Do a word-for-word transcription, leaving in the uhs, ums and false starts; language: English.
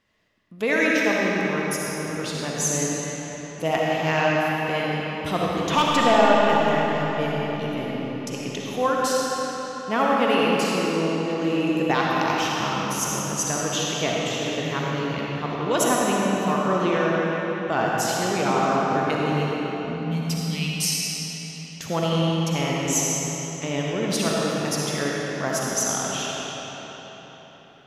very troubling parts of universal medicine that have been publicly talked about and that have been even taken to court. Now we're getting into really the backlash on some of this stuff, which again should have been happening and probably was happening far earlier, but here we are, we're in the mid to late twenty tens, and we're going to start with esoteric breast massage.